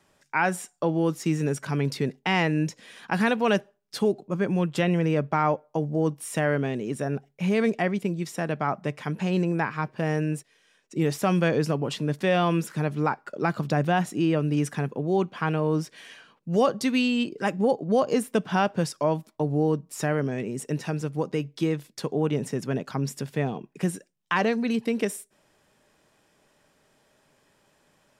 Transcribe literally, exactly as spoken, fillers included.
as award season is coming to an end, I kind of want to talk a bit more generally about award ceremonies, and hearing everything you've said about the campaigning that happens, you know, some voters not watching the films, kind of lack lack of diversity on these kind of award panels. What do we, like, what what is the purpose of award ceremonies in terms of what they give to audiences when it comes to film? Because I don't really think it's